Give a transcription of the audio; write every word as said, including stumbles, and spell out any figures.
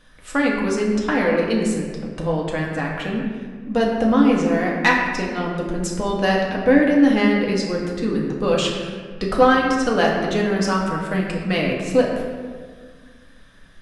Frank was entirely innocent of the whole transaction, but the miser, acting on the principle that a bird in the hand is worth two in the bush, declined to let the generous offer Frank had made slip.